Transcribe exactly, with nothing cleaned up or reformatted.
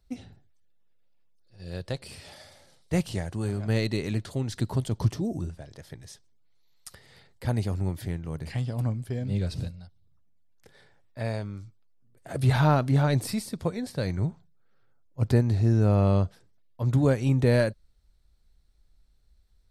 Uh, Dæk. Dæk, ja. Du er jo ja. med i det elektroniske kunst- og kulturudvalg, der findes. Kann ich auch nur empfehlen, Leute. Kan jeg auch nur empfehlen. Mega spændende. Um, vi, har, vi har en sidste på Insta endnu, og den hedder, om du er en, der